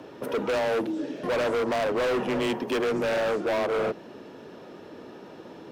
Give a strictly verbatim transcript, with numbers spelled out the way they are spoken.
To build whatever amount of road you need to get in there, water.